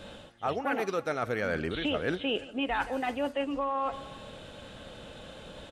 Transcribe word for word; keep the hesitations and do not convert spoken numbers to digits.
¿Alguna bueno, anécdota en la Feria del Libro, sí, Isabel? Sí, mira, una yo tengo...